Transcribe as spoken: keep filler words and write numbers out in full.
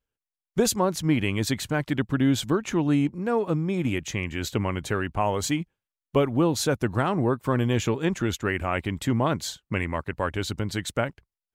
This month's meeting is expected to produce virtually no immediate changes to monetary policy, but will set the groundwork for an initial interest rate hike in two months, many market participants expect.